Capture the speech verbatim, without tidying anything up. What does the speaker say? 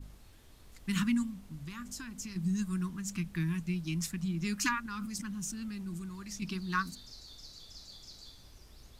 Men har vi nogle værktøjer til at vide, hvornår man skal gøre det, Jens? Fordi det er jo klart nok, hvis man har siddet med Novo Nordisk igennem lang